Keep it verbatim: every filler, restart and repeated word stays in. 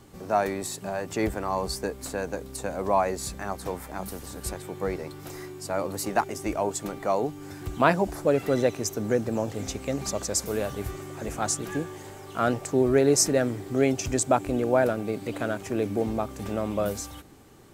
those uh, juveniles that, uh, that uh, arise out of, out of the successful breeding. So obviously that is the ultimate goal. My hope for the project is to breed the mountain chicken successfully at the, at the facility, and to really see them reintroduced back in the wild, and they, they can actually boom back to the numbers.